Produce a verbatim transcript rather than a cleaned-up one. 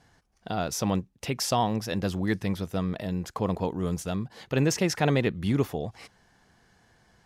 uh, someone takes songs and does weird things with them and quote-unquote ruins them. But in this case, kind of made it beautiful.